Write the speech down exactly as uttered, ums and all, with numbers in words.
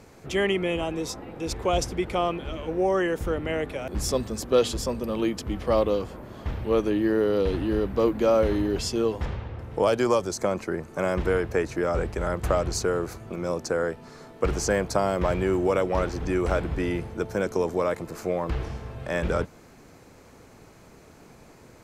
Journeyman on this, this quest to become a warrior for America. It's something special, something elite to be proud of, whether you're a, you're a boat guy or you're a SEAL. Well, I do love this country, and I'm very patriotic, and I'm proud to serve in the military. But at the same time, I knew what I wanted to do had to be the pinnacle of what I can perform. And uh,